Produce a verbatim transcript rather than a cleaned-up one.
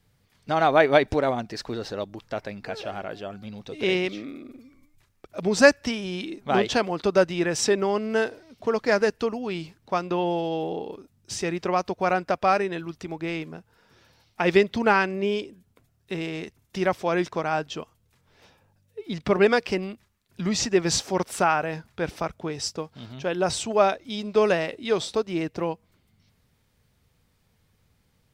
No, no, vai, vai pure avanti, scusa se l'ho buttata in caciara già al minuto tredici. E, Musetti vai. Non c'è molto da dire se non quello che ha detto lui quando si è ritrovato quaranta pari nell'ultimo game. Ai ventuno anni e tira fuori il coraggio. Il problema è che lui si deve sforzare per far questo. Uh-huh. Cioè la sua indole, io sto dietro,